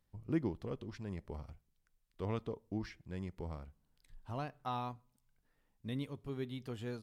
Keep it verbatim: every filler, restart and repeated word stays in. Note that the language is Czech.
ligu. Tohle to už není pohár. Tohle to už není pohár. Hele, a není odpovědí to, že